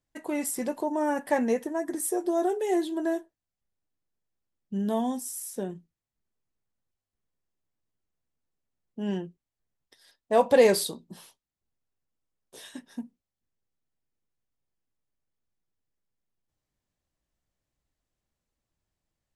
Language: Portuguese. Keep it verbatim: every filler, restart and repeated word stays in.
É conhecida como a caneta emagrecedora mesmo, né? Nossa. Hum. É o preço.